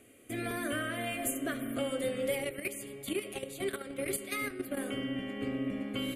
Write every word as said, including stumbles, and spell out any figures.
In my eyes, baffled, and every situation understands well.